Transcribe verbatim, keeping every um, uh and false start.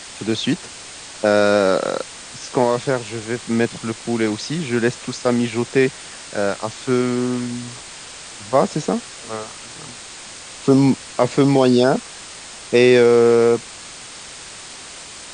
de suite. Euh, ce qu'on va faire, je vais mettre le poulet aussi. Je laisse tout ça mijoter euh, à feu bas, c'est ça? Euh, feu- à feu moyen. Et euh,